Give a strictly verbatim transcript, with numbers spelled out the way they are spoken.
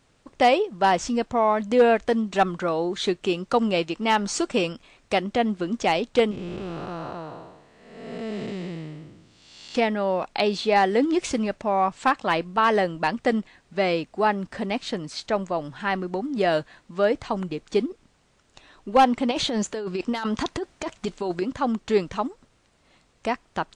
quốc tế và Singapore đưa tin rầm rộ sự kiện công nghệ Việt Nam xuất hiện, cạnh tranh vững chãi trên Channel Asia lớn nhất Singapore phát lại ba lần bản tin về One Connections trong vòng hai mươi bốn giờ với thông điệp chính. One Connections từ Việt Nam thách thức các dịch vụ viễn thông truyền thống. Các tạp